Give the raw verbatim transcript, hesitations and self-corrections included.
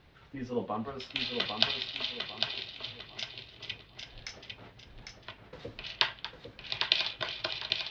These little bumpers, these little bumpers, these little bumpers.